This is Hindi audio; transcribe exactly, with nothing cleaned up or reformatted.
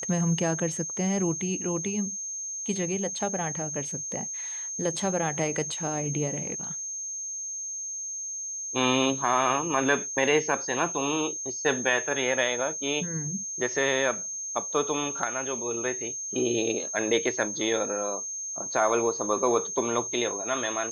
में हम क्या कर सकते हैं, रोटी रोटी की जगह लच्छा पराठा कर सकते हैं। लच्छा पराठा एक अच्छा आइडिया रहेगा। हम्म, हाँ मतलब मेरे हिसाब से ना तुम, इससे बेहतर ये रहेगा कि हम्म। जैसे अब अब तो तुम खाना जो बोल रही थी कि अंडे की सब्जी और अ, चावल वो सब होगा, वो तो तुम लोग के लिए होगा ना, मेहमान